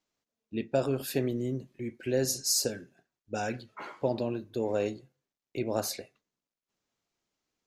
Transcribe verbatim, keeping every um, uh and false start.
Les parures féminines lui plaisent seules: bagues, pendants d'oreilles et bracelets.